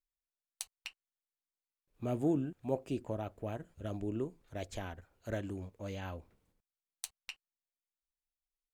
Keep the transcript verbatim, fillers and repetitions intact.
Mavul mokiko rakwar, rambulu, rachar, ralum oyaw.